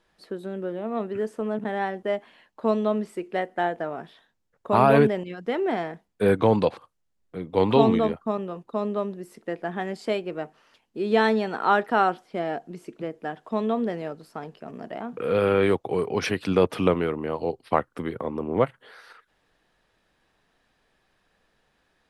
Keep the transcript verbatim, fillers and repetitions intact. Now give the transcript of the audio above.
Sözünü bölüyorum ama bir de sanırım herhalde kondom bisikletler de var. Aa, Kondom evet, deniyor değil mi? e, gondol. E, gondol muydu Kondom ya? kondom kondom bisikletler hani şey gibi yan yana arka arkaya bisikletler. Kondom deniyordu sanki onlara ya. Ee, yok, o, o şekilde hatırlamıyorum ya. O farklı bir anlamı var.